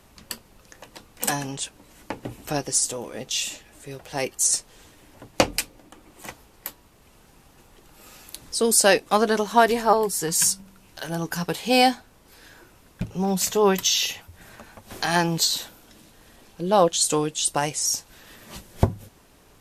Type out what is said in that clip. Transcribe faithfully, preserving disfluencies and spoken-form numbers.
and further storage for your plates. There's also other little hidey holes. There's a little cupboard here, more storage, and a large storage space